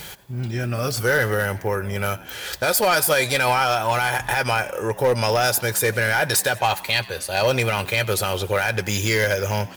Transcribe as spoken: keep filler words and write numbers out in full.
Yeah, no, that's very, very important. You know, that's why it's like, you know, I, when I had my record my last mixtape, and I had to step off campus. I wasn't even on campus when I was recording. I had to be here at home.